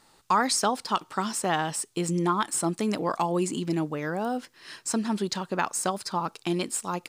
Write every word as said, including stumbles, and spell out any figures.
our self-talk process is not something that we're always even aware of. Sometimes we talk about self-talk and it's like